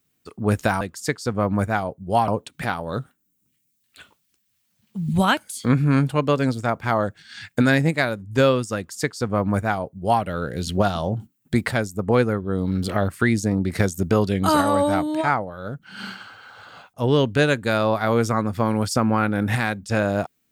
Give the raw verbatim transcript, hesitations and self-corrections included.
without, like six of them without water power. What? Mm-hmm. twelve buildings without power. And then I think out of those, like six of them without water as well, because the boiler rooms are freezing because the buildings oh. are without power. A little bit ago, I was on the phone with someone and had to